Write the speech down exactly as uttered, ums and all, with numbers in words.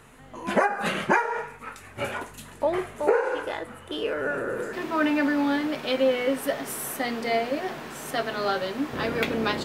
Oh, oh, he got scared. Good morning, everyone. It is Sunday, seven eleven. I reopened my